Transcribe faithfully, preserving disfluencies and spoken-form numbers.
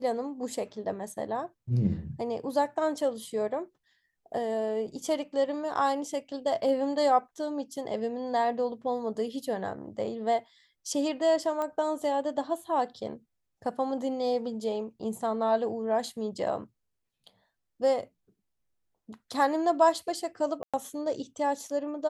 planım bu şekilde mesela. Hmm. Hani uzaktan çalışıyorum. Ee, içeriklerimi aynı şekilde evimde yaptığım için evimin nerede olup olmadığı hiç önemli değil ve şehirde yaşamaktan ziyade daha sakin, kafamı dinleyebileceğim, insanlarla uğraşmayacağım ve kendimle baş başa kalıp aslında ihtiyaçlarımı da